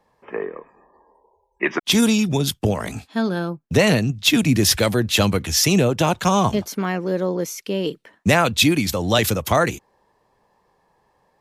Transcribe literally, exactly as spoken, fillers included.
Tale. It's a- Judy was boring. Hello. Then Judy discovered Chumba Casino dot com. It's my little escape. Now Judy's the life of the party.